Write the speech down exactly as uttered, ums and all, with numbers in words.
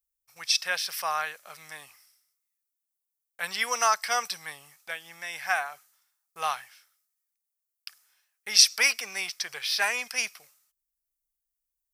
which testify of me. And ye will not come to me that ye may have life. He's speaking these to the same people